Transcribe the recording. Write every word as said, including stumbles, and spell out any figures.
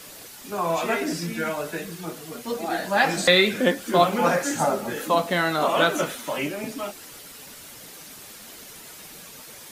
No, I'm not gonna do Gerald. I think he's not doing it. Look at the glasses. Hey, fuck, fuck Aaron up. That's a fight. I mean, he's not.